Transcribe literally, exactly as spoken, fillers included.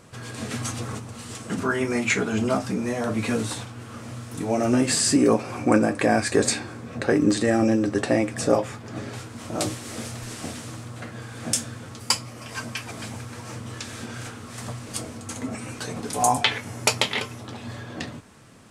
debris, make sure there's nothing there, because you want a nice seal when that gasket tightens down into the tank itself. Um, take the ball.